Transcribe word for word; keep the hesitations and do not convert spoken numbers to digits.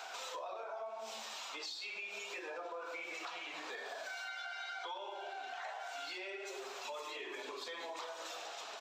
तो अगर हम इस सी डी ई की जगह पर बी डी ई लिखते हैं तो ये और ये बिल्कुल सेम हो गया।